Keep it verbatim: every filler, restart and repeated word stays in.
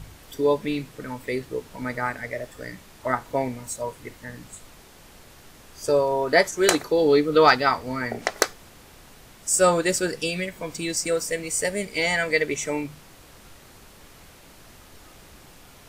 two of me, put it on Facebook. Oh my god, I got a twin. Or I cloned myself, it depends. So that's really cool, even though I got one. So this was Eamon from T U C O seventy-seven, and I'm gonna be showing